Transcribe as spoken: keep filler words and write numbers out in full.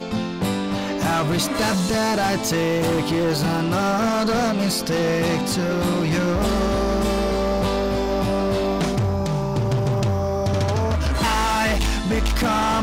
Every step that I take is another mistake to you. I become